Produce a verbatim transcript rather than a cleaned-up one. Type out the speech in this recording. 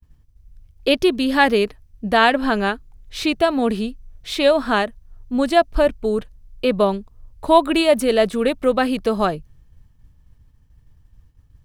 এটি বিহারের দ্বারভাঙা, সীতামঢ়ী, শেওহার, মুজঃফরপুর এবং খগড়িয়া জেলা জুড়ে প্রবাহিত হয়।